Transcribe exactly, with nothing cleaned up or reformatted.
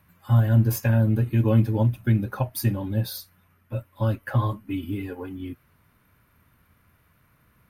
I understand that you're going to want to bring the cops in on this, but I can't be here when you...